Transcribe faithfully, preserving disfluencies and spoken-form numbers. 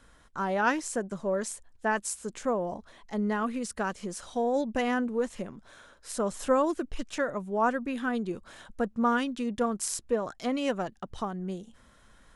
"Aye, aye," said the horse, "that's the Troll, and now he's got his whole band with him. So throw the pitcher of water behind you, but mind you don't spill any of it upon me."